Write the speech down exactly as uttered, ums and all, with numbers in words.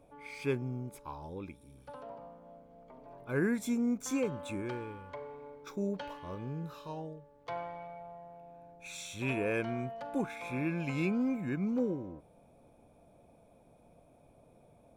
深草里。而今渐觉出蓬蒿，时人不识凌云木，